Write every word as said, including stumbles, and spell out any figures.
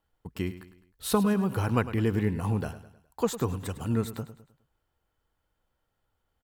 Cake समयमा घरमा delivery नहुँदा कस्तो हुन्छ भन्नुहोस् त?